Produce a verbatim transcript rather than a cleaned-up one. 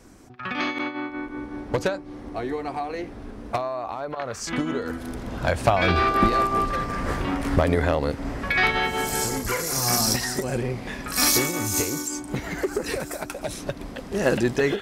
What's that? Are you on a Harley? Uh, I'm on a scooter. I found yeah, my new helmet. What are you doing? Oh, I'm sweating. Are you doing dates? Yeah, dude, take